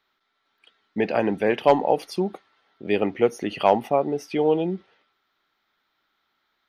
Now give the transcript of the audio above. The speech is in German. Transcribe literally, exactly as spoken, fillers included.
Mit einem Weltraumaufzug wären plötzlich Raumfahrtmissionen